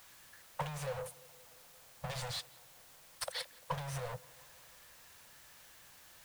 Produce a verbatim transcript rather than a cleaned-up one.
Por exemplo, diz